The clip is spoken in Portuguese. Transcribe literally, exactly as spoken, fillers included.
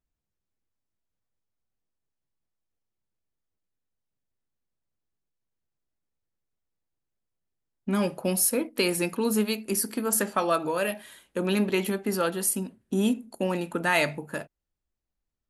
Não, com certeza. Inclusive, isso que você falou agora, eu me lembrei de um episódio assim icônico da época.